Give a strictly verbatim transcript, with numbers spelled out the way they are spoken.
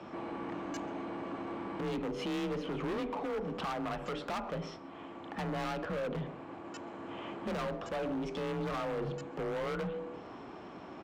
You could see this was really cool at the time when I first got this, and then I could, you know, play these games when I was bored.